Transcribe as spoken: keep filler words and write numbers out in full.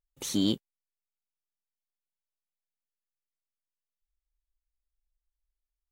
题。